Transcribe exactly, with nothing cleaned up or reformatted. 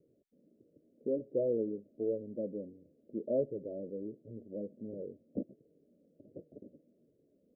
George Galloway was born in Dublin to Arthur Galloway and his wife Mary.